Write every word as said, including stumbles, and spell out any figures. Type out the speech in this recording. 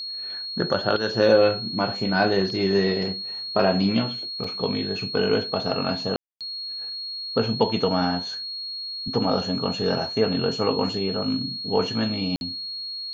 De pasar de ser marginales y de para niños, los cómics de superhéroes pasaron a ser pues un poquito más tomados en consideración y lo- eso lo consiguieron Watchmen y,